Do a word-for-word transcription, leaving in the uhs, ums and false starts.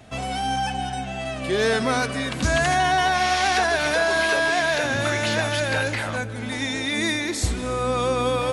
Και μα τι θες να κλείσω.